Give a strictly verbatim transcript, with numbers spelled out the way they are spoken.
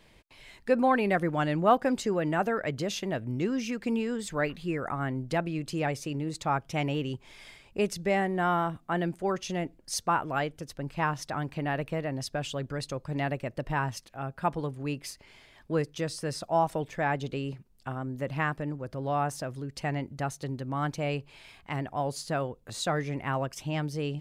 Good morning, everyone, and welcome to another edition of News You Can Use right here on W T I C News Talk ten eighty. It's been uh, an unfortunate spotlight that's been cast on Connecticut and especially Bristol, Connecticut, the past uh, couple of weeks with just this awful tragedy um, that happened with the loss of Lieutenant Dustin DeMonte and also Sergeant Alex Hamzy.